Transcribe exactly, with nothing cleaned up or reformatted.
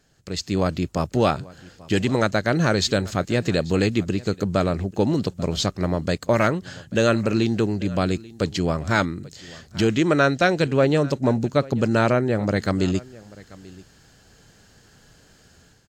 peristiwa di Papua. Jody mengatakan Haris dan Fathia tidak boleh diberi kekebalan hukum untuk merusak nama baik orang dengan berlindung di balik pejuang H A M. Jody menantang keduanya untuk membuka kebenaran yang mereka miliki.